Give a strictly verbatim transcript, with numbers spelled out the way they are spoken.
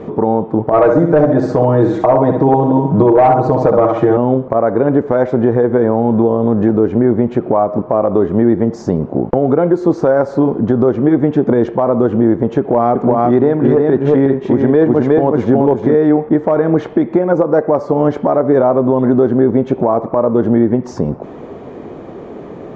pronto para as interdições ao entorno do Largo São Sebastião para a grande festa de Réveillon do ano de dois mil e vinte e quatro para dois mil e vinte e cinco. Com o grande sucesso de dois mil e vinte e três para dois mil e vinte e quatro, iremos repetir, repetir os mesmos, os mesmos pontos de bloqueio de... e faremos pequenas adequações para a virada do ano de dois mil e vinte e quatro para dois mil e vinte e cinco.